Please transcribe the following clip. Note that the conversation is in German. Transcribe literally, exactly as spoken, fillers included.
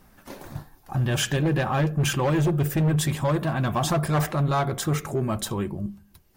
An der Stelle der alten Schleuse befindet sich heute eine Wasserkraftanlage zur Stromerzeugung.